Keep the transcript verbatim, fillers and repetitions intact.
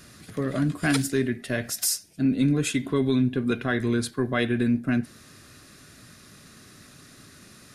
For untranslated texts, an English equivalent of the title is provided in parentheses.